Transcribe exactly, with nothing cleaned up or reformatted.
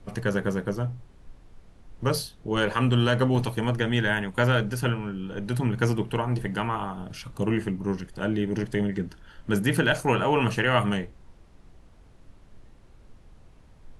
عملت كذا كذا كذا. بس والحمد لله جابوا تقييمات جميله يعني، وكذا اديتها لل- اديتهم لكذا دكتور عندي في الجامعه، شكروا لي في البروجكت، قال لي بروجكت جميل جدا. بس دي في الاخر والاول مشاريع وهميه.